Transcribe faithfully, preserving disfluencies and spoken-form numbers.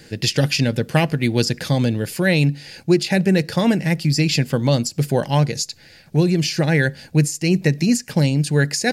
The destruction of their property was a common refrain, which had been a common accusation for months before August. William Schreier would state that these claims were accepted